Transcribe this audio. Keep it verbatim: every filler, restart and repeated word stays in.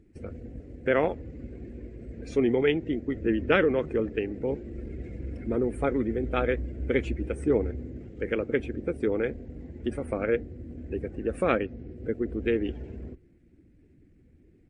Però sono i momenti in cui devi dare un occhio al tempo, ma non farlo diventare precipitazione, perché la precipitazione ti fa fare dei cattivi affari, per cui tu devi